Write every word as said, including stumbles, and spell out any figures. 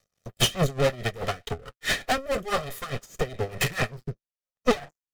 She's ready to go back to work. And more importantly, Frank's stable again. Yeah.